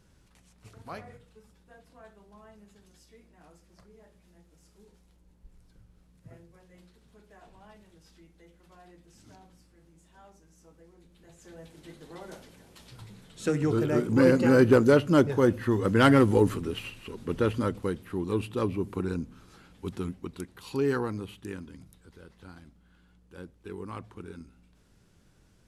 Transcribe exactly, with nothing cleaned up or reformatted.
Mike? That's why the line is in the street now, is because we had to connect the school. And when they put that line in the street, they provided the stubs for these houses, so they wouldn't necessarily have to dig the road up again. So you'll connect may, right may down. I, that's not yeah. quite true. I mean, I'm going to vote for this, so, but that's not quite true. Those stubs were put in with the with the clear understanding at that time that they were not put in